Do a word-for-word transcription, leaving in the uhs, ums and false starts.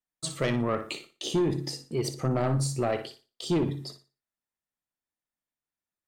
framework Qt is pronounced like cute.